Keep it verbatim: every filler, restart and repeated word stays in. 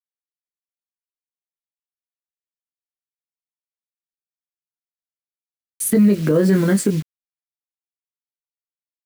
سن الجواز المناسب